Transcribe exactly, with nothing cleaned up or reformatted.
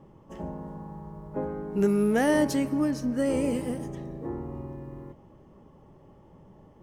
The magic was there.